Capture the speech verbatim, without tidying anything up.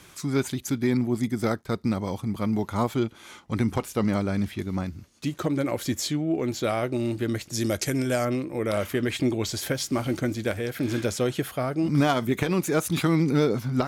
zusätzlich zu denen, wo Sie gesagt hatten, aber auch in Brandenburg-Havel und in Potsdam ja alleine vier Gemeinden. Die kommen dann auf Sie zu und sagen, wir möchten Sie mal kennenlernen oder wir möchten ein großes Fest machen, können Sie da helfen? Sind das solche Fragen? Na, wir kennen uns erstens schon äh,